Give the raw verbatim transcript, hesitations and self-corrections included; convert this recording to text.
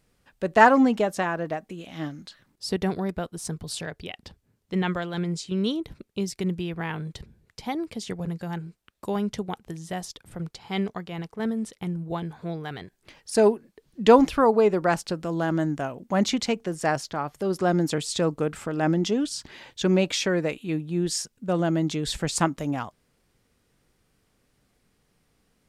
But that only gets added at the end. So don't worry about the simple syrup yet. The number of lemons you need is going to be around ten because you're going to, go on, going to want the zest from ten organic lemons and one whole lemon. So don't throw away the rest of the lemon, though. Once you take the zest off, those lemons are still good for lemon juice. So make sure that you use the lemon juice for something else.